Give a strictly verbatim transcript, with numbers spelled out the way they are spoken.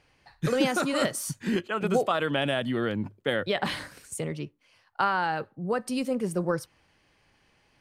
Let me ask you this. Shout out to the well, Spider-Man ad you were in, Bear. Yeah, synergy. Uh, what do you think is the worst